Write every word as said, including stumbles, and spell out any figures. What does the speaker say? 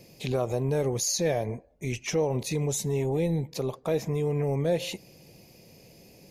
Kkleɣ d annar wessiɛen, yeččuren d timussniwin n telqayt n yiwen n umak.